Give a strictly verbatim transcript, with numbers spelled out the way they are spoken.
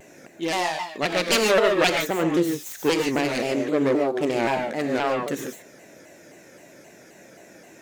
Yeah. Like I can hear like someone just squeezing my hand when we're walking out, and I'll just